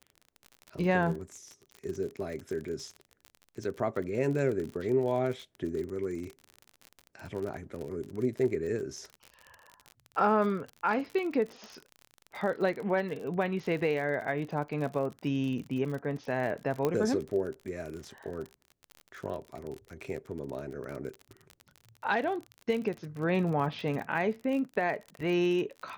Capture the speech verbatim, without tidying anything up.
out there? Yeah. What's is it like? They're just is it propaganda? Are they brainwashed? Do they really? I don't know. I don't really. What do you think it is? Um, I think it's part like when when you say they are, are you talking about the the immigrants that that voted That for him? support, yeah, to support Trump. I don't. I can't put my mind around it. I don't think it's brainwashing. I think that they